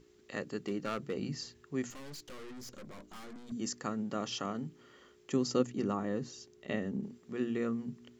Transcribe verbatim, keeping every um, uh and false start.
at the database, we found stories about Ali Iskandar Shah, Joseph Elias, and William